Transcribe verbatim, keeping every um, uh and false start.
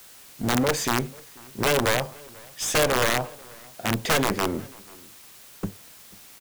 Namosi, Rewa, Serua, and Telugu.